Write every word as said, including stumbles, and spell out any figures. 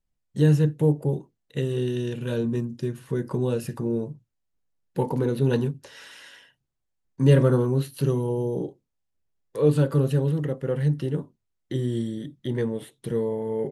Y hace poco, eh, realmente fue como hace como poco menos de un año, mi hermano me mostró, o sea, conocíamos a un rapero argentino y, y me mostró